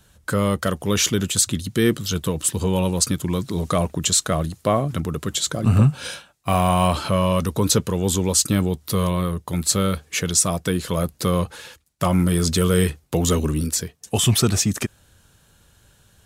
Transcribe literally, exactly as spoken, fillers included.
Karkule šli do České Lípy, protože to obsluhovala vlastně tuhle lokálku Česká Lípa, nebo depo Česká Lípa. Uh-huh. A do konce provozu vlastně od konce šedesátých let tam jezdili pouze hudebníci. osm set desítky.